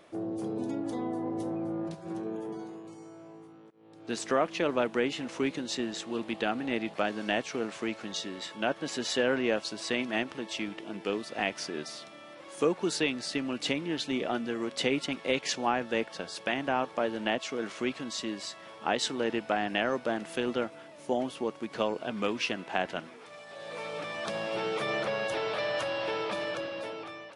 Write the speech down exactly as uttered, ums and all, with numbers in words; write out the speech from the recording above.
The structural vibration frequencies will be dominated by the natural frequencies, not necessarily of the same amplitude on both axes. Focusing simultaneously on the rotating X Y vector spanned out by the natural frequencies, isolated by a narrowband filter, forms what we call a motion pattern.